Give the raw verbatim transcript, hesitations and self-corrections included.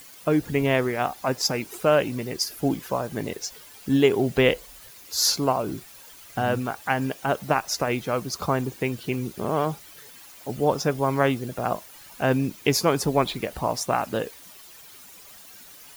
opening area, I'd say thirty minutes, forty-five minutes, little bit slow. Um, and at that stage, I was kind of thinking, oh, what's everyone raving about? Um, it's not until once you get past that that